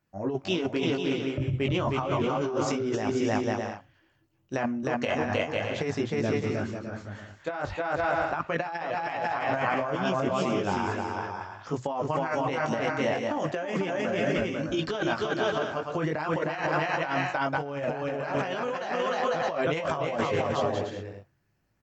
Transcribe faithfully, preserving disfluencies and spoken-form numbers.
อ๋อลูกี้ปีปีปีนี้ของเขาอยู่ก็คือซีแรมซีแรมแรมแรมแรมแก่แก่ใช่สิใช่สิก็ก็รับไปได้แปดพันสามร้อยยี่สิบสี่ล้านคือฟอร์มค่อนข้างเด็ดเลยเนี่ยถ้าผมจะไม่ผิดไม่ผิดอีเกิลอีเกิลควรจะได้ควรจะได้ตามตามโพยใครก็ไม่รู้แหละไม่รู้แหละปล่อยนี้เขา